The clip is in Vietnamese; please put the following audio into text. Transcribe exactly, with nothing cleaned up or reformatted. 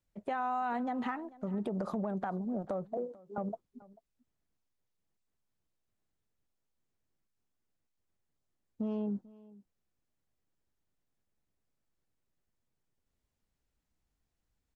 cho nhanh thắng. Ừ, nói chung tôi không quan tâm, nhưng mà tôi thấy không. Ừ.